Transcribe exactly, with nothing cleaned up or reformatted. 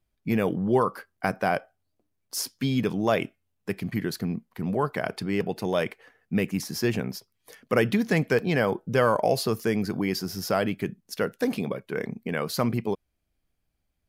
you know, work at that speed of light that computers can can work at to be able to like make these decisions. But I do think that, you know, there are also things that we as a society could start thinking about doing. You know, some people